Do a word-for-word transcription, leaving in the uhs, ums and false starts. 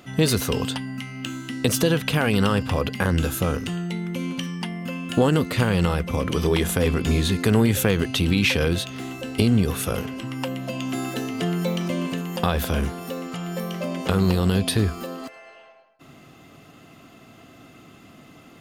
Here's a thought. Instead of carrying an iPod and a phone, why not carry an iPod with all your favourite music and all your favourite T V shows in your phone? iPhone. Only on O two.